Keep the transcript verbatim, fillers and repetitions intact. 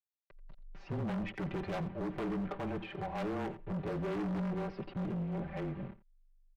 Seaman studierte am Oberlin College, Ohio und der Yale University in New Haven.